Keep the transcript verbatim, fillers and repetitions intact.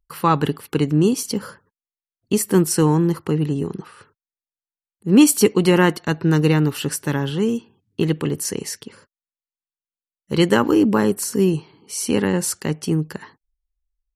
фабрик в предместьях и станционных павильонов. Вместе удирать от нагрянувших сторожей или полицейских. Рядовые бойцы, серая скотинка.